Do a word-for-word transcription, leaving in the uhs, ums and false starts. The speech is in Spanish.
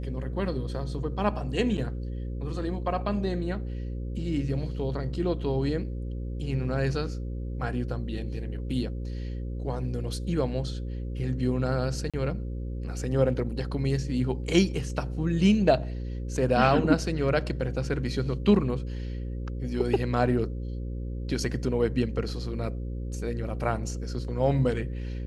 que no recuerdo, o sea, eso fue para pandemia. Nosotros salimos para pandemia y digamos todo tranquilo, todo bien, y en una de esas Mario también tiene miopía. Cuando nos íbamos, él vio una señora, una señora entre muchas comillas, y dijo: ¡Ey, está full linda! Será una señora que presta servicios nocturnos. Y yo dije: Mario, yo sé que tú no ves bien, pero eso es una señora trans, eso es un hombre.